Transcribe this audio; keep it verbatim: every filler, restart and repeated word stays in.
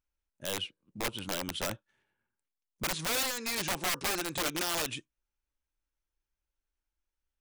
as what's his name would say. But it's very unusual for a president to acknowledge